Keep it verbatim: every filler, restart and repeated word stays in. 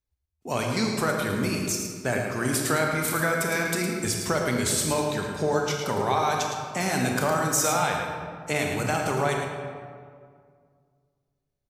While you prep your meats, that grease trap you forgot to empty is prepping to smoke your porch, garage, and the car inside. And without the right